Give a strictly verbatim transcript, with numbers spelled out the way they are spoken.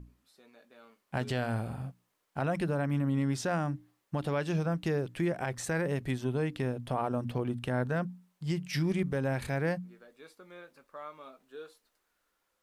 عجب. الان که دارم اینو می‌نویسم متوجه شدم که توی اکثر اپیزودایی که تا الان تولید کردم یه جوری بالاخره